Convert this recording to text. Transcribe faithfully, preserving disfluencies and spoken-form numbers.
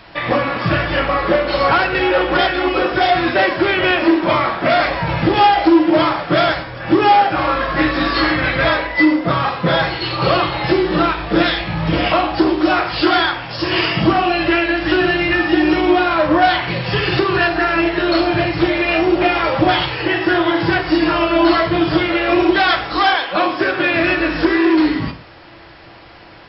I need a brand new Mercedes, they screaming. Tupac back, what? Tupac back, what? All the bitches screaming that Tupac back. I'm Tupac back, I'm Tupac strapped. Rolling down the city, this is new Iraq. Soon as I hit the hood, they screaming who got whacked. It's a reception on the work, I'm screaming who got cracked. I'm sipping in the city.